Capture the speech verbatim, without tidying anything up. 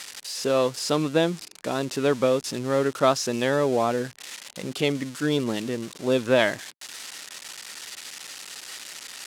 So some of them got into their boats and rowed across the narrow water and came to Greenland and lived there.